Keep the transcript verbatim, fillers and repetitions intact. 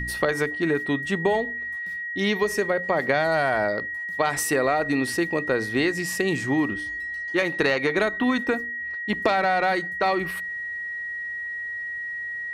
faz aquilo, é tudo de bom. E você vai pagar parcelado em não sei quantas vezes, sem juros. E a entrega é gratuita, e parará e tal, e